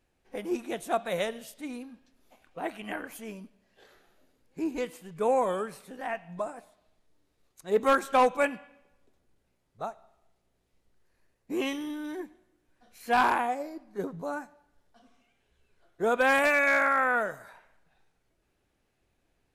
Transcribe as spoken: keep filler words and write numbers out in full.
and he gets up ahead of steam like you never seen. He hits the doors to that bus. They burst open, but inside the bus, the bear